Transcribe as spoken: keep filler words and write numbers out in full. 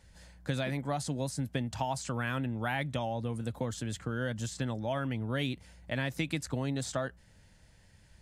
because I think Russell Wilson's been tossed around and ragdolled over the course of his career at just an alarming rate. And I think it's going to start